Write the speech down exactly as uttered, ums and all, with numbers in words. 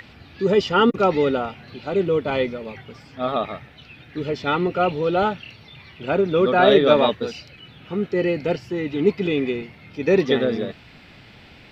तू है शाम का भोला घर लौट आएगा वापस। हाँ हाँ तू है शाम का भोला घर लौट आएगा वापस। हम तेरे दर से जो निकलेंगे किधर जाएंगे।